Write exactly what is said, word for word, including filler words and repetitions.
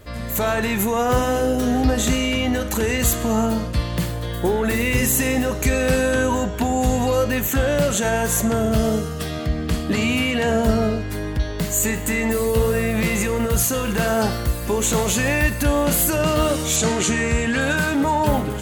Fallait voir, imagine notre espoir. On laissait nos cœurs au pouvoir des fleurs jasmin, lilas. C'était nos divisions, nos soldats, pour changer tout ça, changer le monde.